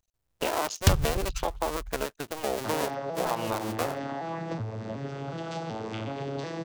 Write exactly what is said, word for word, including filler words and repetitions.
Ya aslında benim de çok fazla tereddüdüm oldu bu anlamda.